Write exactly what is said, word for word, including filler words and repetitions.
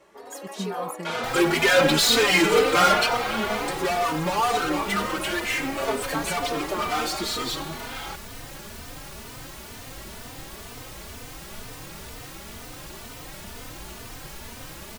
They began to see that that rather modern interpretation of contemplative monasticism